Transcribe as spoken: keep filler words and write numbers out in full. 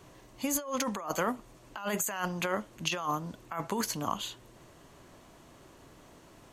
His older brother, Alexander John Arbuthnot,